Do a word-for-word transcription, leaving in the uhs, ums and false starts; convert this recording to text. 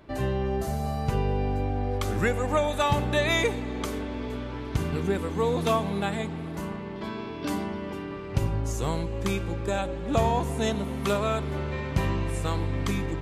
The river rolls all day, the river rolls all night. Some people got lost in the flood, some people